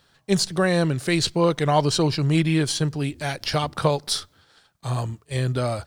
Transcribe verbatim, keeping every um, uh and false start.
Instagram and Facebook and all the social media, simply at Chop Cults. Um, and uh,